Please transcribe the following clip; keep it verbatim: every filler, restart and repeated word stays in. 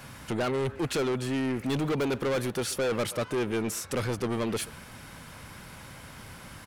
Szugami uczę ludzi, niedługo będę prowadził też swoje warsztaty, więc trochę zdobywam doświadczenie.